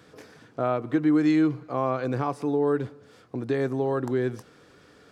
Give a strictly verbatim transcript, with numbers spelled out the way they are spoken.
Uh, good to be with you uh, in the house of the Lord on the day of the Lord with